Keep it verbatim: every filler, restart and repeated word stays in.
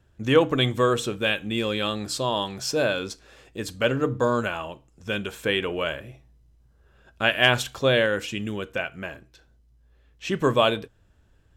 The opening verse of that Neil Young song says, "It's better to burn out than to fade away." I asked Claire if she knew what that meant. She provided